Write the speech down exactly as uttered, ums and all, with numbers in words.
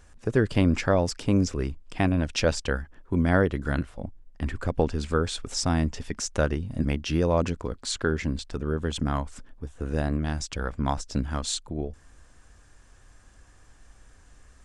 Thither came Charles Kingsley, Canon of Chester, who married a Grenfell, and who coupled his verse with scientific study and made geological excursions to the river's mouth with the then master of Mostyn House School.